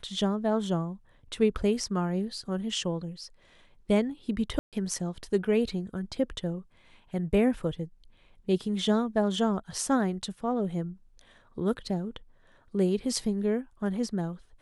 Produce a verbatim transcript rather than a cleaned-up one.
to Jean Valjean to replace Marius on his shoulders. Then he betook himself to the grating on tiptoe and barefooted, making Jean Valjean a sign to follow him, looked out, laid his finger on his mouth,